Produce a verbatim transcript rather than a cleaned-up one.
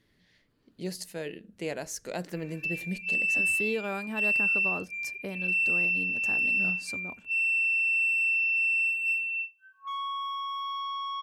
Just för deras skull, att det inte blir för mycket. Liksom. En fyraåring hade jag kanske valt en ute och en innetävling ja. som mål.